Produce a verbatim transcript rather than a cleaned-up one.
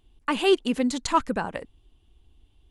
I hate even to talk about it.